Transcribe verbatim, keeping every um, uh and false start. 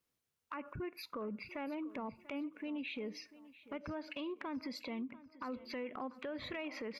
Atwood scored seven top ten finishes, but was inconsistent outside of those races.